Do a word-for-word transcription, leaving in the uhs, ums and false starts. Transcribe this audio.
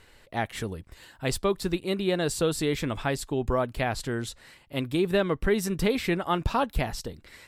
actually. I spoke to the Indiana Association of High School Broadcasters and gave them a presentation on podcasting.